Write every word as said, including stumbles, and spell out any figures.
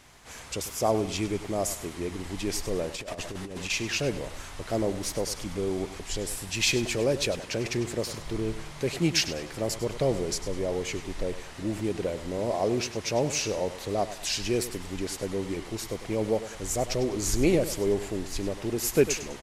przez cały dziewiętnasty wiek, dwudziestolecie, aż do dnia dzisiejszego. No, kanał Gustowski był przez dziesięciolecia częścią infrastruktury technicznej, transportowej. Spawiało się tutaj głównie drewno, ale już począwszy od lat trzydziestych dwudziestego wieku stopniowo zaczął zmieniać swoją funkcję na turystyczną.